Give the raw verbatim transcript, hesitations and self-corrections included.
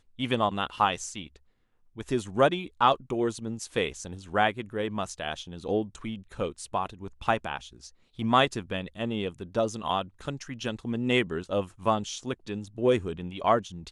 even on that high seat. With his ruddy outdoorsman's face and his ragged gray mustache and his old tweed coat spotted with pipe ashes, he might have been any of the dozen-odd country gentleman neighbors of von Schlichten's boyhood in the Argentine.